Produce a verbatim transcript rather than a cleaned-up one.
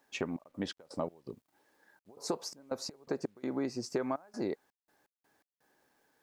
чем от мешка с навозом. Вот, собственно, все вот эти боевые системы Азии,